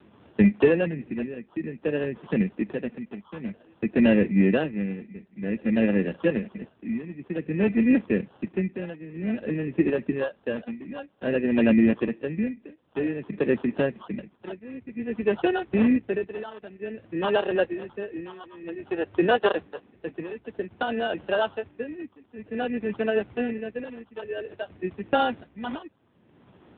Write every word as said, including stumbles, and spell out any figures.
Externamente, si la vida existe externalizaciones, externalizaciones, external liderazgo, la external relaciones. Y yo quisiera que no hay que olvidarse, si está interna la actividad, hay una necesidad de actividad individual, ahora que la medida correspondiente, se debe necesitar la actividad excepcional. Para que se quede situaciones, y por otro lado también no la relatividad y no la necesidad no corresponde. El periodista se ensaña al trabajo de escenarios, escenarios, escenarios, escenarios, escenarios, escenarios, escenarios, escenarios,